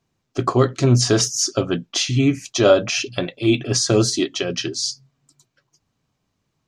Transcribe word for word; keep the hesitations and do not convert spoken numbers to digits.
The court consists of a chief judge and eight associate judges.